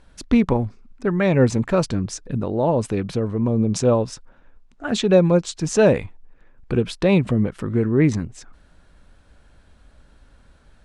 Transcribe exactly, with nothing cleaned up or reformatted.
As people, their manners and customs, and the laws they observe among themselves, I should have much to say, but abstain from it for good reasons.